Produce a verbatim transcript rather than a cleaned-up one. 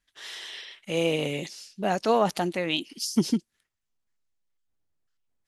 Eh, va todo bastante bien.